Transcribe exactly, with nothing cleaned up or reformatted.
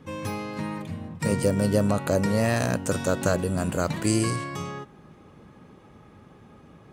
Meja-meja makannya tertata dengan rapi.